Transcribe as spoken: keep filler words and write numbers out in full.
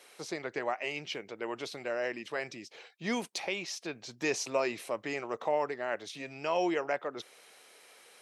it seemed like they were ancient and they were just in their early twenties. You've tasted this life of being a recording artist. You know your record is